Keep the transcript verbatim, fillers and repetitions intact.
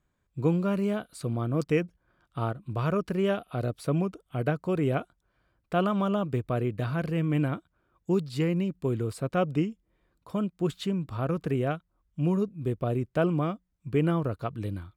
ᱜᱚᱝᱜᱟ ᱨᱮᱭᱟᱜ ᱥᱚᱢᱟᱱ ᱚᱛᱮᱛ ᱟᱨ ᱵᱷᱟᱨᱚᱛ ᱨᱮᱭᱟᱜ ᱟᱨᱚᱵᱽ ᱥᱟᱹᱢᱩᱫ ᱟᱰᱟ ᱠᱚ ᱨᱮᱭᱟᱜ ᱛᱟᱞᱟᱢᱟᱞᱟ ᱵᱮᱯᱟᱨᱤ ᱰᱟᱦᱟᱨ ᱨᱮ ᱢᱮᱱᱟᱜ ᱩᱡᱽᱡᱚᱭᱤᱱᱤ ᱯᱳᱭᱞᱳ ᱥᱚᱛᱟᱵᱽᱫᱤ ᱠᱷᱚᱱ ᱯᱩᱪᱷᱤᱢ ᱵᱷᱟᱨᱚᱛ ᱨᱮᱭᱟᱜ ᱢᱩᱲᱩᱫ ᱵᱮᱯᱟᱨᱤ ᱛᱟᱞᱢᱟ ᱵᱮᱱᱟᱣ ᱨᱟᱠᱟᱵ ᱞᱮᱱᱟ ᱾